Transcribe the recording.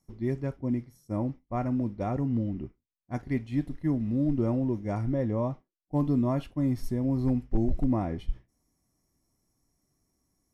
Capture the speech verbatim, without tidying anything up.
poder da conexão para mudar o mundo. Acredito que o mundo é um lugar melhor quando nós conhecemos um pouco mais.